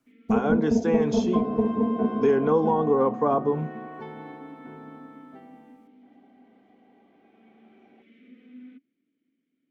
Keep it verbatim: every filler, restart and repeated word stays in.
I understand sheep. They're no longer a problem.